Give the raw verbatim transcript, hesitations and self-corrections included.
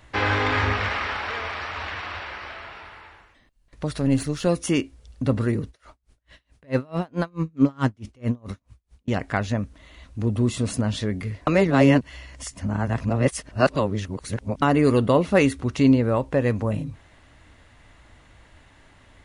Poštovani slušalci, dobro jutro. Peva nam mladi tenor, ja kažem, budućnost našeg Meljajan Snadah Novec, Mariju Rodolfa iz Pučinijeve opere Bohemija.